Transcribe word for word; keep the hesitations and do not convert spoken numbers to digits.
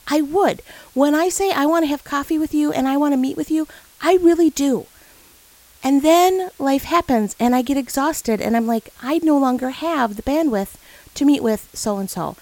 I would. When I say I want to have coffee with you and I want to meet with you, I really do. And then life happens and I get exhausted and I'm like, I no longer have the bandwidth to meet with so-and-so.